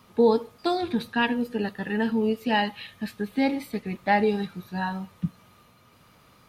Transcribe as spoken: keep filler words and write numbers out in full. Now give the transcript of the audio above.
Ocupó todos los cargos de la carrera judicial hasta ser secretario de juzgado.